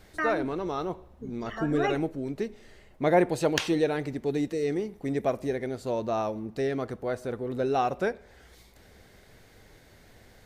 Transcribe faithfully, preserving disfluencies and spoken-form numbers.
E mano a mano accumuleremo punti. Magari possiamo scegliere anche tipo dei temi, quindi partire, che ne so, da un tema che può essere quello dell'arte.